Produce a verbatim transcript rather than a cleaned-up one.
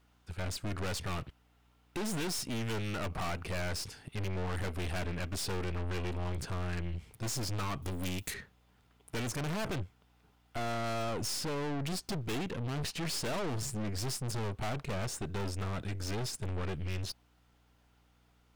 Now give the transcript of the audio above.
the fast food restaurant. Is this even a podcast anymore? Have we had an episode in a really long time? This is not the week that it's going to happen. Uh, so just debate amongst yourselves the existence of a podcast that does not exist and what it means